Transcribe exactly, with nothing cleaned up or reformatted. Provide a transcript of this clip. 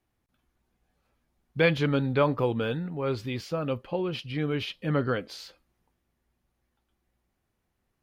Benjamin Dunkelman was the son of Polish-Jewish immigrants.